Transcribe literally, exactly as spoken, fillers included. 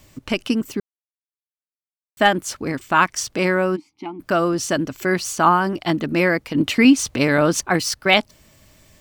picking through the fence where fox sparrows, juncos, and the first song and American tree sparrows are scratching